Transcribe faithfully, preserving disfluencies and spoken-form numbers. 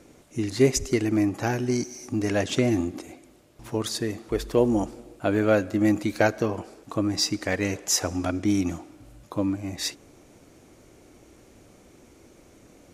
i gesti elementali della gente. Forse quest'uomo aveva dimenticato come si carezza un bambino, come si